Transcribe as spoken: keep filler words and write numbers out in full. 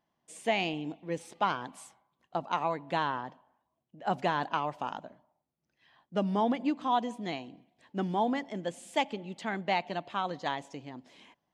same response of our God, of God our Father. The moment you called his name, the moment and the second you turned back and apologized to him,